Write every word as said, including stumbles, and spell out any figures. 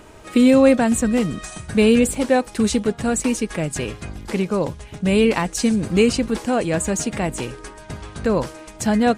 비오에이 방송은 매일 새벽 두 시부터 세 시까지, 그리고 매일 아침 네 시부터 여섯 시까지, 또 저녁